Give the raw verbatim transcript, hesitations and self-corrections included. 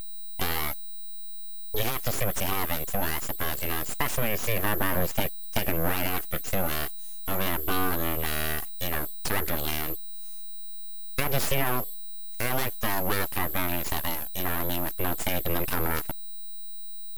Uh, you have to see what you have in too, I suppose, you know, especially when you see Harbaugh, who's take, taken right after Tua over that ball in, uh, you know, Wonderland. I just, you know, I like the wildcard variants of it, you know what I mean, with no tape and then coming off